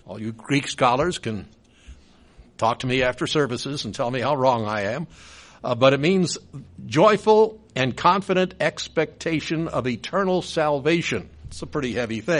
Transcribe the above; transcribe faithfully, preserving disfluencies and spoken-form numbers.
All you Greek scholars can talk to me after services and tell me how wrong I am. Uh, but it means joyful and confident expectation of eternal salvation. It's a pretty heavy thing.